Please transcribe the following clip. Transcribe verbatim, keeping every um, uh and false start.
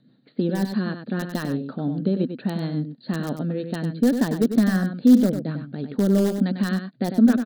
ศรีราชาตราไก่ของเดวิดแทรนชาวอเมริกันเชื้อสายเวียดนามที่โด่งดังไปทั่วโลกนะคะแต่สำหรับ